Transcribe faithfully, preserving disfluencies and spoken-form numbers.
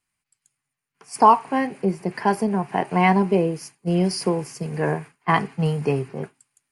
Stockman is the cousin of Atlanta-based neo-soul singer Anthony David.